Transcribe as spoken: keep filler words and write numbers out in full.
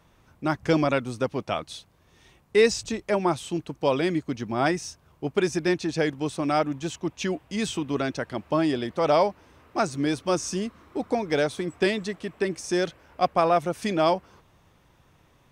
na Câmara dos Deputados. Este é um assunto polêmico demais. O presidente Jair Bolsonaro discutiu isso durante a campanha eleitoral, mas mesmo assim o Congresso entende que tem que ser a palavra final